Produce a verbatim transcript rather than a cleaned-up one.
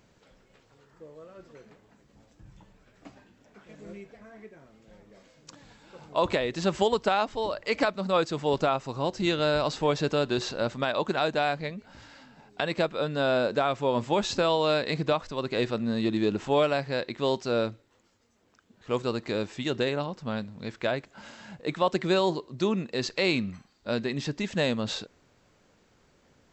Ik wil wel uitdrukken. Ik heb hem niet aangedaan, uh, Jan. Oké, okay, het is een volle tafel. Ik heb nog nooit zo'n volle tafel gehad hier uh, als voorzitter. Dus uh, voor mij ook een uitdaging. En ik heb een, uh, daarvoor een voorstel uh, in gedachten wat ik even aan uh, jullie willen voorleggen. Ik wil het... Uh, ik geloof dat ik uh, vier delen had, maar even kijken. Ik, wat ik wil doen is één, uh, de initiatiefnemers